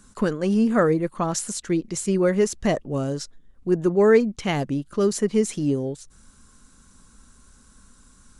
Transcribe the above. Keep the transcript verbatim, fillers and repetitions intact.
Frequently he hurried across the street to see where his pet was, with the worried Tabby close at his heels.